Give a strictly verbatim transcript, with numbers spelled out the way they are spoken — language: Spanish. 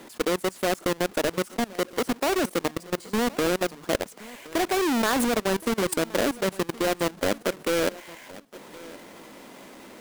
experiencias feas con parejas gente, pues todos tenemos muchísimo peor en las mujeres. Creo que hay más vergüenza en los hombres, definitivamente, porque